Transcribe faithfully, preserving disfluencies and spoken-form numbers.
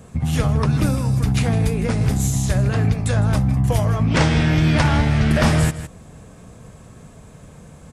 You're a lubricated cylinder for a million.